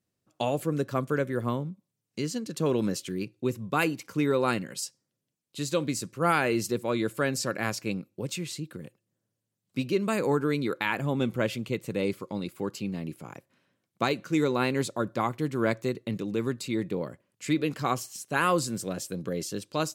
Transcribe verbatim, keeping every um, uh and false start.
all from the comfort of your home, isn't a total mystery with Byte clear aligners. Just don't be surprised if all your friends start asking, what's your secret? Begin by ordering your at-home impression kit today for only fourteen ninety-five dollars. Byte clear aligners are doctor-directed and delivered to your door. Treatment costs thousands less than braces, plus